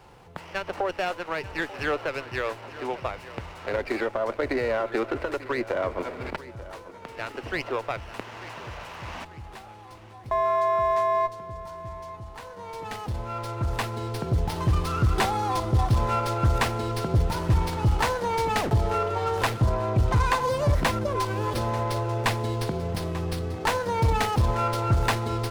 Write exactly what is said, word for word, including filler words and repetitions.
Down to four thousand, right, zero seven zero, two oh five. Radar two oh five, let's make the A altitude, let's send to three thousand. Down to three, two oh five.